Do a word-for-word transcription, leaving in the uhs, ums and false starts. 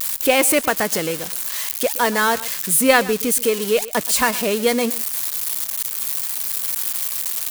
کیسے پتہ چلے گا کہ انار ذیابیطس کے لیے اچھا ہے یا نہیں؟